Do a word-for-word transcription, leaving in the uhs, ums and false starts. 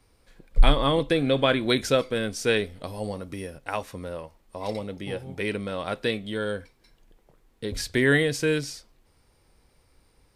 I, I don't think nobody wakes up and say, oh, I want to be an alpha male. Oh, I want to be mm-hmm. a beta male. I think your experiences